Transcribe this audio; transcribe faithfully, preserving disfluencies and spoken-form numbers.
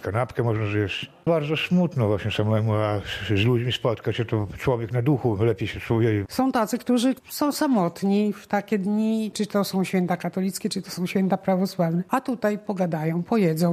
Kanapkę można zjeść. Bardzo smutno właśnie samemu, a z ludźmi spotkać się, to człowiek na duchu lepiej się czuje. Są tacy, którzy są samotni w takie dni, czy to są święta katolickie, czy to są święta prawosławne, a tutaj pogadają, pojedzą.